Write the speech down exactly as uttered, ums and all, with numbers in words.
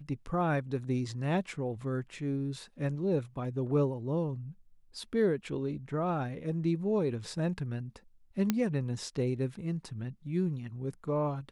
deprived of these natural virtues and live by the will alone, spiritually dry and devoid of sentiment, and yet in a state of intimate union with God.